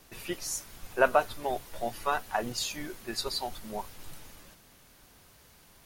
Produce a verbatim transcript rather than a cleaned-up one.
Fixe, l'abattement prend fin à l'issue des soixante mois.